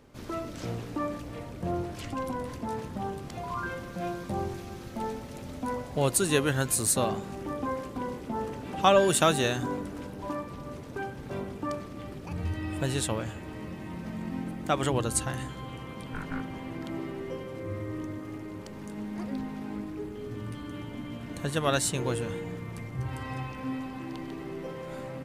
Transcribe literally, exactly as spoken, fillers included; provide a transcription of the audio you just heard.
我自己也变成紫色。Hello， 小姐。分析守卫，那不是我的菜。他先把他吸引过去。